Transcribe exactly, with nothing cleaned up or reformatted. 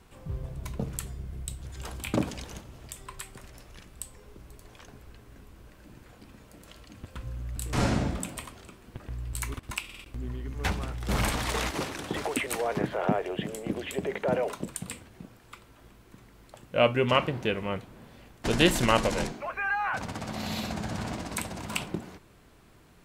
Se continuar nessa área, os inimigos te detectarão. Eu abri o mapa inteiro, mano. Eu dei esse mapa, velho.